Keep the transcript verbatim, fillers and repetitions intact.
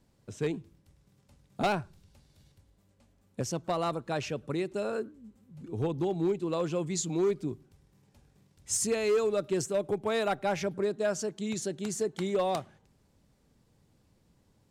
Assim? Ah, essa palavra caixa preta rodou muito lá, eu já ouvi isso muito. Se é eu na questão, companheiro, a caixa preta é essa aqui, isso aqui, isso aqui, ó.